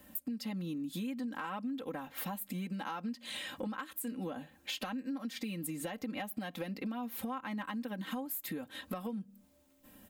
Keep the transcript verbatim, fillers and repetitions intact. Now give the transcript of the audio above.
Termin jeden Abend oder fast jeden Abend um achtzehn Uhr standen und stehen sie seit dem ersten Advent immer vor einer anderen Haustür. Warum?